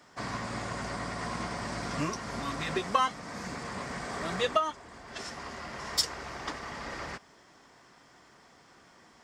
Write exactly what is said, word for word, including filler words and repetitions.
Hmm? Gonna be a big bump. Gonna be a bump.